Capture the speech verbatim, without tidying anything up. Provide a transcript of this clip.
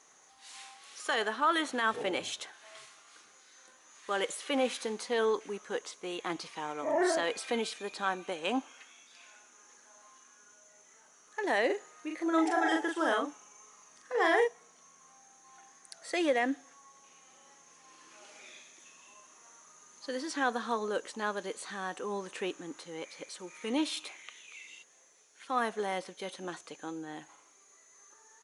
So the hull is now finished. Well, it's finished until we put the anti-foul on, so it's finished for the time being. Hello, will you come along to have a look as well? Hello. See you then. So this is how the hull looks now that it's had all the treatment to it. It's all finished. Five layers of Getomastic on there.